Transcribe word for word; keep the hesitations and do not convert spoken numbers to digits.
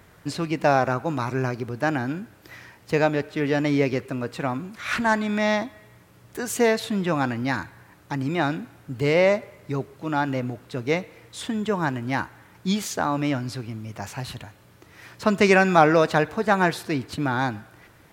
속이다라고 말을 하기보다는 제가 몇 주 전에 이야기했던 것처럼 하나님의 뜻에 순종하느냐 아니면 내 욕구나 내 목적에 순종하느냐, 이 싸움의 연속입니다. 사실은 선택이라는 말로 잘 포장할 수도 있지만